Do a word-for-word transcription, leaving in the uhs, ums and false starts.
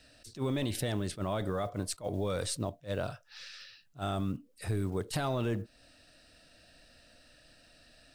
There were many families when I grew up, and it's got worse, not better, um, who were talented,